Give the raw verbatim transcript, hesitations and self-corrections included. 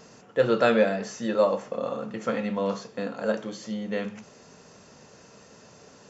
that's the time where I see a lot of uh different animals and I like to see them